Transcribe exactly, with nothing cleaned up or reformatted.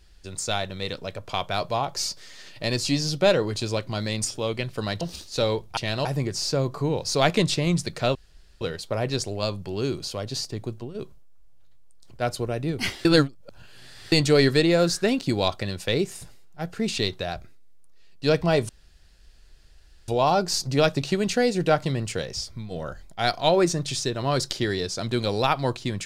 inside and made it like a pop-out box, and it's Jesus Better, which is like my main slogan for my so channel. I think it's so cool. So I can change the colors, but I just love blue, so I just stick with blue. That's what I do. Really enjoy your videos. Thank you, Walking in Faith. I appreciate that. Do you like my vlogs? Do you like the Q and trays or document trays more? I'm always interested. I'm always curious. I'm doing a lot more Q and